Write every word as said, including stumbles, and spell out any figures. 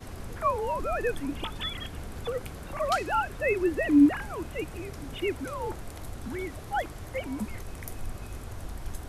I was in now taking you.